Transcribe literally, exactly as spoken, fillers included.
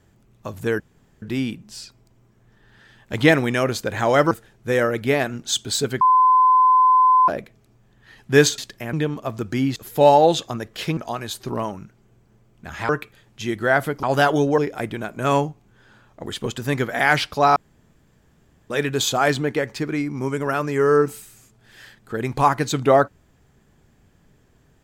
of their deeds. Again, we notice that, however, they are again specific plague. This kingdom of the beast falls on the king on his throne. Now, how geographically, how that will work, I do not know. Are we supposed to think of ash cloud related to seismic activity moving around the earth, creating pockets of dark?